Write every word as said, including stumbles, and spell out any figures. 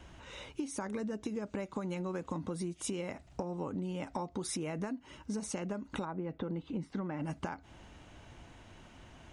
i sagledati ga preko njegove kompozicije Ovo nije opus jedan za sedam klavijaturnih instrumenata.